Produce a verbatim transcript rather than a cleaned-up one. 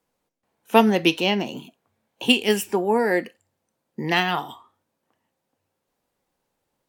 from the beginning. He is the Word now.